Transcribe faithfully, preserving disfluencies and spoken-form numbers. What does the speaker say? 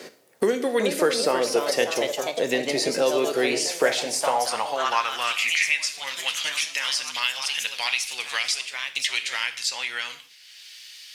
Remember when you first saw the potential, and then through some elbow grease, fresh installs, and a whole lot of love, you transformed one hundred thousand miles and a body full of rust into a drive that's all your own?